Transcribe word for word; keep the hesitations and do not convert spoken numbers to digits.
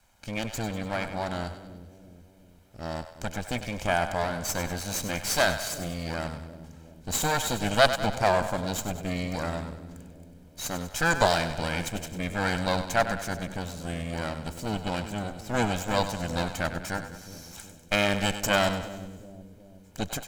looking into, and you might want to uh, put your thinking cap on and say, does this make sense? The, um, the source of the electrical power from this would be um, some turbine blades, which would be very low temperature because the, um, the fluid going through, through is relatively low temperature. And it, um, the,